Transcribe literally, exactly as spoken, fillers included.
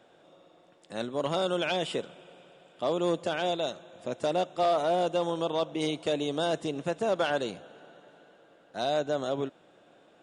البرهان العاشر قوله تعالى: فتلقى آدم من ربه كلمات فتاب عليه. آدم أبو